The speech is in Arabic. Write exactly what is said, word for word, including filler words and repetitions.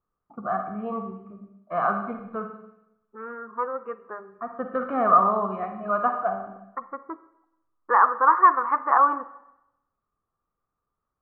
تبقى الهندي كده. آه، قصدي التركي. امم حلو جدا. حاسه التركي هيبقى واو، يعني هو تحفه أوي. لا بصراحة انا بحب قوي